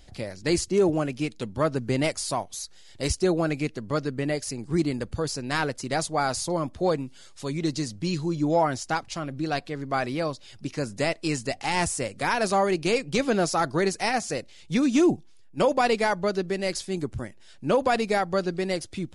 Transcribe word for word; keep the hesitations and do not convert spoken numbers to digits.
Cast. They still want to get the Brother Ben X sauce. They still want to get the Brother Ben X ingredient, the personality. That's why it's so important for you to just be who you are and stop trying to be like everybody else, because that is the asset. God has already gave, given us our greatest asset. You, you. Nobody got Brother Ben X fingerprint. Nobody got Brother Ben X pupil.